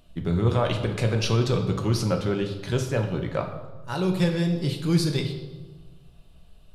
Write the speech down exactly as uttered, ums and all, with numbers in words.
Liebe Hörer, ich bin Kevin Schulte und begrüße natürlich Christian Rüdiger. Hallo Kevin, ich grüße dich.